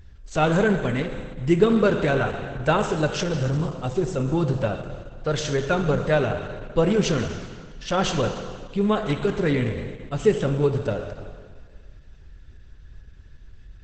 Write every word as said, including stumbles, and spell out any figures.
साधारणपणे दिगंबर त्याला दास लक्षण धर्म असे संबोधतात, तर श्वेतांबर त्याला पर्युषण, शाश्वत किंवा एकत्र येणे असे संबोधतात.